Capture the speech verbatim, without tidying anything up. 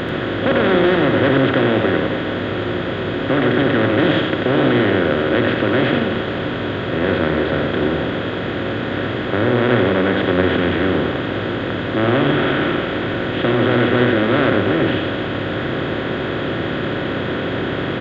What in the name of heaven's come over you? Don't you think you at least owe me an explanation? Yes, I guess I do. I don't really want an explanation as you. Well, some satisfaction in that, at least.